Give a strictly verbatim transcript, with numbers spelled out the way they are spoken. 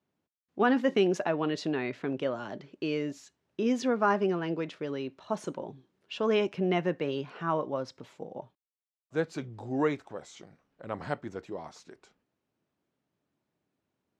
One of the things I wanted to know from Gillard is, is reviving a language really possible? Surely it can never be how it was before. That's a great question, and I'm happy that you asked it.